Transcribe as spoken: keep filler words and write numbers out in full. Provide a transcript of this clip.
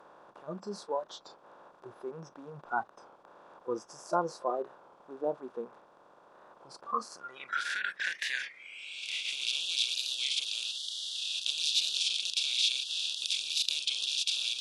The Countess watched the things being packed, was dissatisfied with everything, was constantly in pursuit of Petya, who was always running away from her, and was jealous of Natasha, with whom he spent all his time.